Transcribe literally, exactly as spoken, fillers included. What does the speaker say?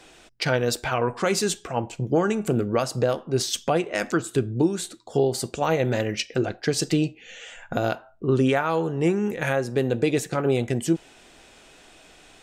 China's power crisis prompts warning from the Rust Belt despite efforts to boost coal supply and manage electricity. Uh, Liaoning has been the biggest economy and consumer